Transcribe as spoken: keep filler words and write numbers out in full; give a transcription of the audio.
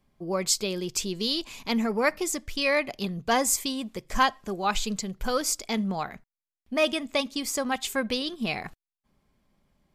Awards Daily T V, and her work has appeared in BuzzFeed, The Cut, The Washington Post, and more. Megan, thank you so much for being here.